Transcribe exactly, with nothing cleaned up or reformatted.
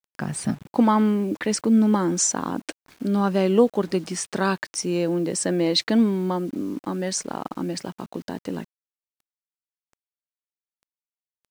acasă. Cum am crescut numai în sat, nu aveai locuri de distracție unde să mergi. Când am, am, mers, la, am mers la facultate, la